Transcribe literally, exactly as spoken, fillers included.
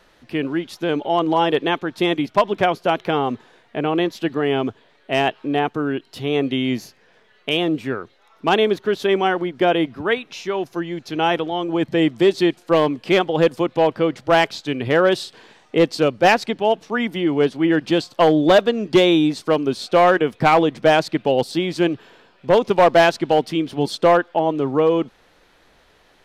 You can reach them online at napper tandy's public house dot com and on Instagram at napper tandy's anger. My name is Chris Ameyer. We've got a great show for you tonight, along with a visit from Campbell head football coach Braxton Harris. It's a basketball preview as we are just eleven days from the start of college basketball season. Both of our basketball teams will start on the road.